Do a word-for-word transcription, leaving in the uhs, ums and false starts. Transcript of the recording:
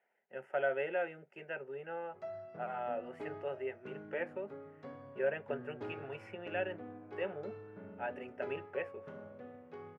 En Falabella vi un kit de Arduino a doscientos diez mil pesos y ahora encontré un kit muy similar en Temu a treinta mil pesos.